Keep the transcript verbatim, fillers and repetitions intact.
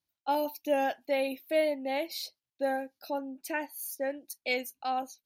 After they finish, the contestant is asked